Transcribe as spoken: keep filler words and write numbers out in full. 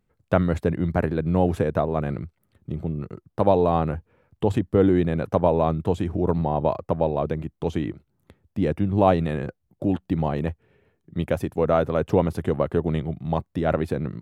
tämmöisten ympärille nousee tällainen niin kuin, tavallaan tosi pölyinen, tavallaan tosi hurmaava, tavallaan jotenkin tosi tietynlainen kulttimaine, mikä sitten voidaan ajatella, että Suomessakin on vaikka joku niin kuin Matti Järvisen